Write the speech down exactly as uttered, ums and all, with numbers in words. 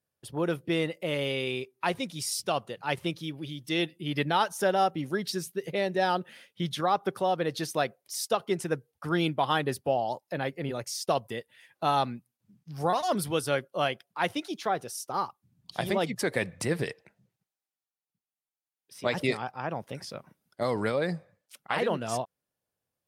would have been a, I think he stubbed it. I think he, he did, he did not set up. He reached his hand down, he dropped the club and it just like stuck into the green behind his ball. And I, and he like stubbed it. Um, Rahm's was a, like, I think he tried to stop. He I think like, he took a divot. See, like I, he, I, I don't think so. Oh, really? I, I don't know.